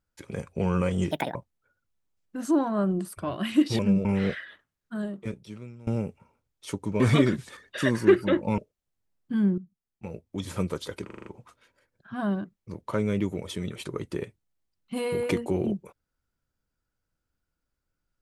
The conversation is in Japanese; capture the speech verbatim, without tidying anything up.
ですよね。オンラインイベントが。えそうなんですか。あの、はい。いや、自分の職場で、そうそうそう、あの、うん。まあ、おじさんたちだけど、は海外旅行が趣味の人がいて、い。へえ、い結構、い